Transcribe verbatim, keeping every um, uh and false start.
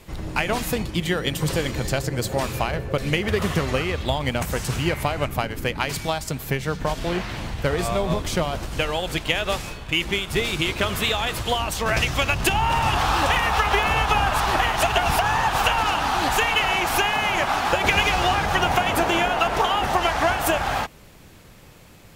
I don't think E G are interested in contesting this four on five, but maybe they could delay it long enough for it to be a five on five if they Ice Blast and Fissure properly. There is uh, no hook shot. They're all together. P P D, here comes the Ice Blast, ready for the dog! In from Universe! It's a disaster! C D E C! They're gonna get wiped from the face of the earth apart from aggressive!